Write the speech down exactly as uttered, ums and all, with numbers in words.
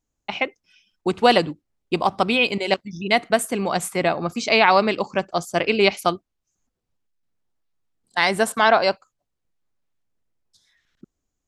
واحد واتولدوا، يبقى الطبيعي ان لو الجينات بس المؤثره ومفيش اي عوامل اخرى تاثر، ايه اللي يحصل؟ عايزه اسمع رايك.